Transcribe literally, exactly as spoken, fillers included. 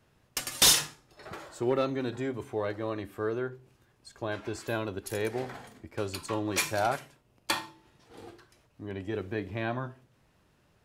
So what I'm going to do before I go any further is clamp this down to the table because it's only tacked. I'm going to get a big hammer